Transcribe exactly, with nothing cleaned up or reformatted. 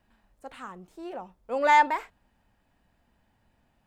สถานที่เหรอโรงแรมไหม